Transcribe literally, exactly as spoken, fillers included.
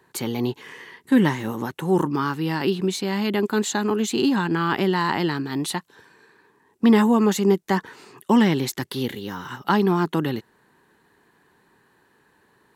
itselleni, kyllä he ovat hurmaavia ihmisiä, heidän kanssaan olisi ihanaa elää elämänsä. Minä huomasin, että oleellista kirjaa, ainoa todellista